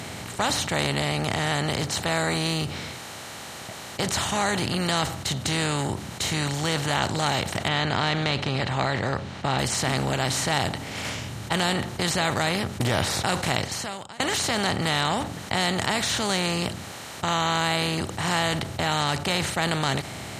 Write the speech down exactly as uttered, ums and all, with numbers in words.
frustrating, and it's very, it's hard enough to do to live that life, and I'm making it harder by saying what I said. And I, is that right? Yes. Okay, so I understand that now, and actually I had a gay friend of mine